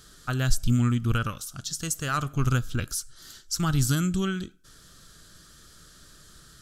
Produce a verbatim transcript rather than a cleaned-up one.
calea stimulului dureros. Acesta este arcul reflex. Smarizându-l,